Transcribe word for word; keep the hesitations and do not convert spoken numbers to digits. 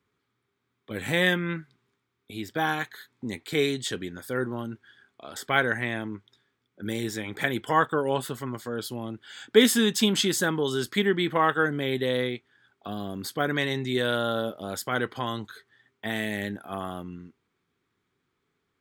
But him, he's back. Nick Cage, he'll be in the third one. Uh, Spider-Ham, amazing. Penny Parker, also from the first one. Basically, the team she assembles is Peter B. Parker and Mayday, um, Spider-Man India, uh, Spider-Punk, and um,